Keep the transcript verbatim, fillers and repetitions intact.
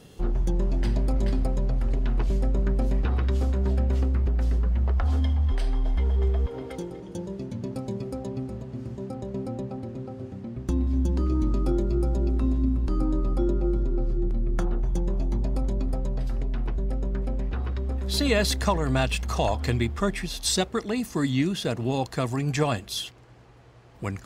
C S color-matched caulk can be purchased separately for use at wall covering joints. When